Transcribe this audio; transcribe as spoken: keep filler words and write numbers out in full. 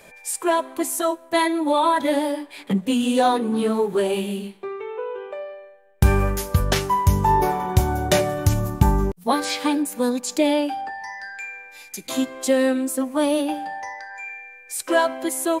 Scrub with soap and water and be on your way. Wash hands well each day to keep germs away. Scrub with soap